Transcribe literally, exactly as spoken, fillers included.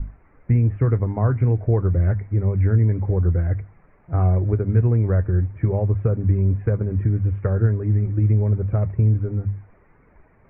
being sort of a marginal quarterback, you know, a journeyman quarterback, uh, with a middling record, to all of a sudden being seven and two as a starter and leading leading one of the top teams in the